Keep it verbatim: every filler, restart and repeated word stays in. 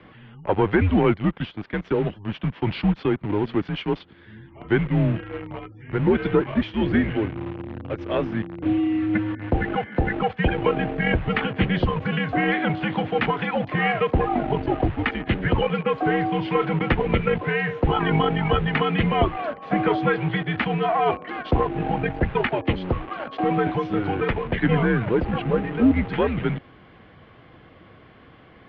Aber wenn du halt wirklich, das kennst du ja auch noch bestimmt von Schulzeiten oder was weiß ich was, wenn du, wenn Leute dich so sehen wollen, als Asi. Blick auf, Blick auf die Rivalität, betrete die Champs-Élysées im Trikot von Paris, okay, das passt von Zukunft. Wir rollen das Face und schlagen Beton in dein Face. Money, money, money, money, Markt. Zwinker schneiden wie die Zunge ab. Strafenkodex liegt auf Vaterstadt. Stand dein Konzert oder Kriminellen, weißt du, ich meine, irgendwann, wenn